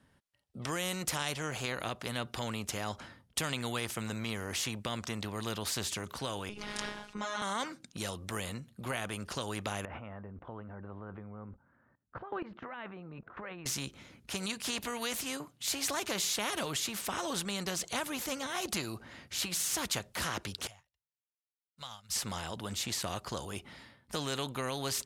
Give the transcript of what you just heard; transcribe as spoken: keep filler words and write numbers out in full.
Bryn tied her hair up in a ponytail. Turning away from the mirror, she bumped into her little sister, Chloe. "Mom," yelled Bryn, grabbing Chloe by the hand and pulling her to the living room. "Chloe's driving me crazy. Can you keep her with you? She's like a shadow. She follows me and does everything I do. She's such a copycat." Mom smiled when she saw Chloe. The little girl was